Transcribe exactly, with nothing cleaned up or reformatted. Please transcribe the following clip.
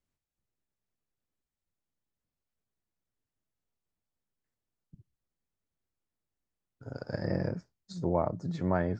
É zoado demais.